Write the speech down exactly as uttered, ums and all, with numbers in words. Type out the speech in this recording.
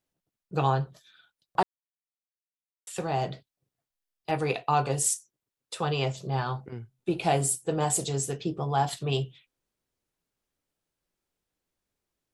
gone. I thread every August twentieth now mm. because the messages that people left me